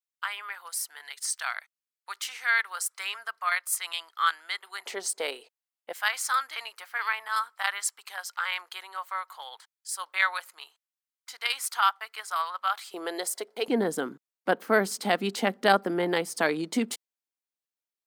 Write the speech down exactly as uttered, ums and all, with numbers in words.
I am your host, Midnight Star. What you heard was Dame the Bard singing On Midwinter's Day. If I sound any different right now, that is because I am getting over a cold, so bear with me. Today's topic is all about humanistic paganism. But first, have you checked out the Midnight Star YouTube channel?